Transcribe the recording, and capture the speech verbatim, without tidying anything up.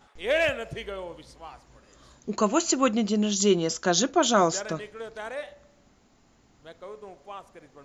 У кого сегодня день рождения? Скажи, пожалуйста.